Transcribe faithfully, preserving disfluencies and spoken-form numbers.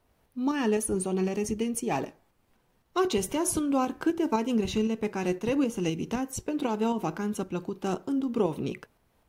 mai ales în zonele rezidențiale. Acestea sunt doar câteva din greșelile pe care trebuie să le evitați pentru a avea o vacanță plăcută în Dubrovnik.